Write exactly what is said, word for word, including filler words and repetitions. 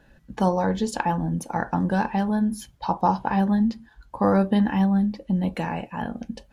The largest islands are Unga Islands, Popof Island, Korovin Island, and Nagai Island.